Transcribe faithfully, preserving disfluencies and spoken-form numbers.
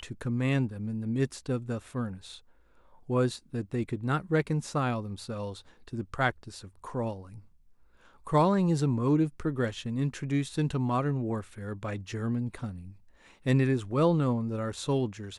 to command them in the midst of the furnace was that they could not reconcile themselves to the practice of crawling. Crawling is a mode of progression introduced into modern warfare by German cunning, and it is well known that our soldiers